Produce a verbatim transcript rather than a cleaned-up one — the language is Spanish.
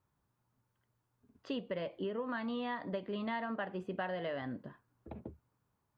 Chipre y Rumanía declinaron participar del evento.